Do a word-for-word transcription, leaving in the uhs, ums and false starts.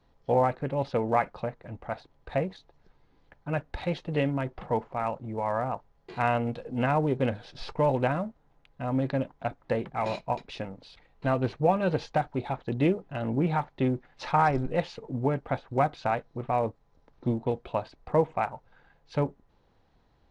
Or I could also right click and press paste, and I pasted in my profile U R L. And now we're going to scroll down and we're going to update our options. Now there's one other step we have to do, and we have to tie this WordPress website with our Google Plus profile. So